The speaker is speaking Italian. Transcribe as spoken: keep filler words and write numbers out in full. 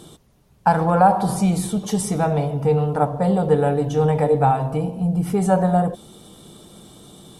Arruolatosi successivamente in un drappello della Legione Garibaldi in difesa della Repubblica.